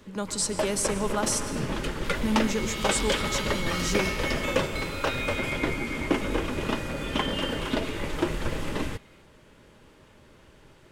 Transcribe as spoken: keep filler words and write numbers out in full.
Jedno, co se děje s jeho vlastí. Nemůže už poslouchat všechny lži.